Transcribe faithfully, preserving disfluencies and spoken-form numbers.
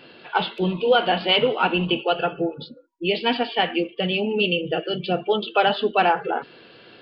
Es puntua de zero a vint-i-quatre punts i és necessari obtenir un mínim de dotze punts per a superar-la.